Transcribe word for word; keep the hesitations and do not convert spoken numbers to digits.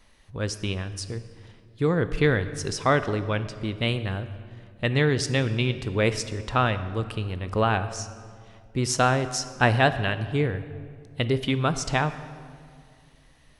was the answer. "Your appearance is hardly one to be vain of, and there is no need to waste your time looking in a glass. Besides, I have none here, and if you must have